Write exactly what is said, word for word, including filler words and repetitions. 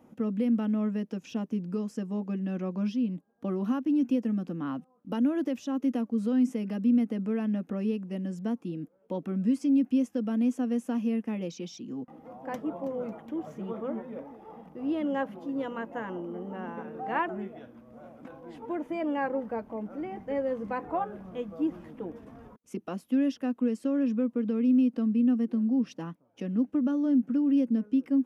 problem banorëve të fshatit Gose vogël në Rogozhin, por u hapi një tjetër më të madh. Banorët e fshatit akuzojnë se gabimet e bëra në projekt dhe në zbatim, po përmbysin një pjesë të banesave sa herë ka reshje shiu. Ka hipur ujë këtu sipër, vjen nga fqinja Matan nga gardë, shpërthen nga rruga komplet edhe zbakon e gjithë këtu. Sipas tyre, shkak kryesor është bërë përdorimi i tombinove të ngushta, që nuk përballojnë prurjet në pikën